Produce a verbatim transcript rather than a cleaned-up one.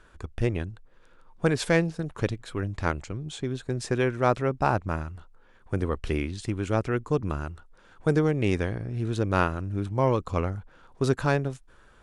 opinion. When his friends and critics were in tantrums, he was considered rather a bad man. When they were pleased, he was rather a good man. When they were neither, he was a man whose moral colour was a kind of